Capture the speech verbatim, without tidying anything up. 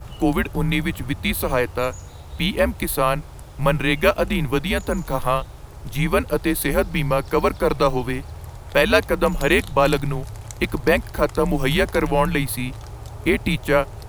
Covid ਉੱਨੀ ਵਿੱਚ ਵਿੱਤੀ ਸਹਾਇਤਾ, ਪੀ ਐਮ ਕਿਸਾਨ, ਮਨਰੇਗਾ ਅਧੀਨ ਵਧੀਆਂ ਤਨਖਾਹਾਂ, ਜੀਵਨ ਅਤੇ ਸਿਹਤ ਬੀਮਾ ਕਵਰ ਕਰਦਾ ਹੋਵੇ। ਪਹਿਲਾ ਕਦਮ ਹਰੇਕ ਬਾਲਗ ਨੂੰ ਇੱਕ ਬੈਂਕ ਖਾਤਾ ਮੁਹੱਈਆ ਕਰਵਾਉਣ ਲਈ ਸੀ। ਇਹ ਟੀਚਾ